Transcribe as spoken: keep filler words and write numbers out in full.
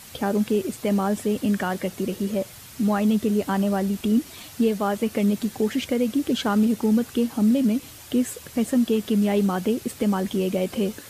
हथियारों के इस्तेमाल से इनकार करती रही है। मुआयने के लिए आने वाली टीम ये वाज़ेह करने की कोशिश करेगी कि शामी हुकूमत के हमले में किस किस्म के कीमियाई मादे इस्तेमाल किए गए थे।